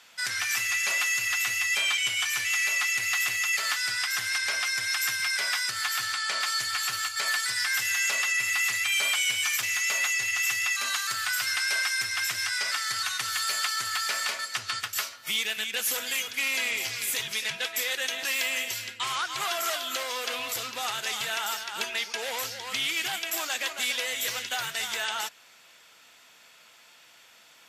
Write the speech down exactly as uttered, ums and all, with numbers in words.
வீரன் என்ற சொல்லுக்கு செல்வின் என்ற பேரென்று ஆண்டோர் எல்லோரும் சொல்வாரையா. உன்னை போல் வீரன் உலகத்திலே எவன் தானையா?